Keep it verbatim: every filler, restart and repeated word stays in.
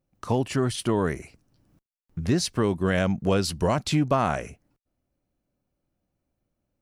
Culture Story. This program was brought to you by